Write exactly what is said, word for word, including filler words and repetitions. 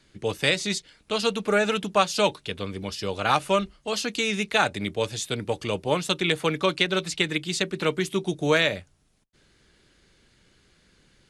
Υποθέσεις τόσο του Προέδρου του Πασόκ και των δημοσιογράφων, όσο και ειδικά την υπόθεση των υποκλοπών στο τηλεφωνικό κέντρο της Κεντρικής Επιτροπής του Κουκουέ.